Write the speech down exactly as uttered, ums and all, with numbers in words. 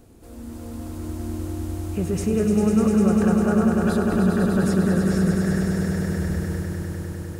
Es decir, el mundo lo atraparon las otras capacidades.